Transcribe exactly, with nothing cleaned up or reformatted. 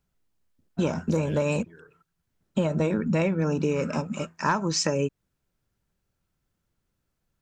Yeah, they especially they here. yeah they they really did. I mean, I would say